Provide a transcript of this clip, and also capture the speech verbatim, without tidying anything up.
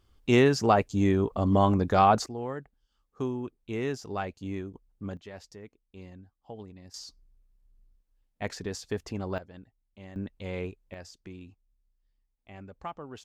is like you among the gods, Lord, who is like you, majestic in holiness. Exodus fifteen eleven, N A S B. And the proper response